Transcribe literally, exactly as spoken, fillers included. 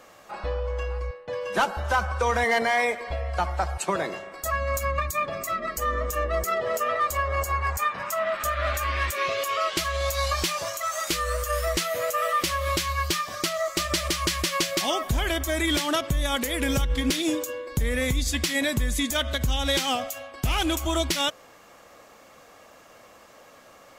जब तक तोड़ेंगे नहीं तब तक छोड़ेंगे। ओ खड़े पेरी लाउना पिया डेढ़ लाख नी, तेरे इश्के ने देसी जट खा लिया कानपुर का।